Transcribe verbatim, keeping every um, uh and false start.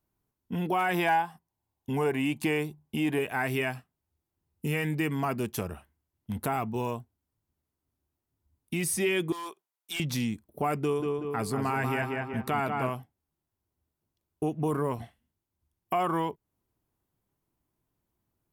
Ngwaahịa nwere ike ire ahịa ihe ndị mmadụ chọrọ. Nke abụọ, isi ego iji kwado azụmahịa. Nke atọ, ụkpụrụ ọrụ